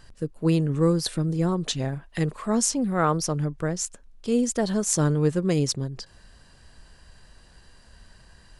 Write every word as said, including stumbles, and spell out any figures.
The queen rose from the armchair and, crossing her arms on her breast, gazed at her son with amazement.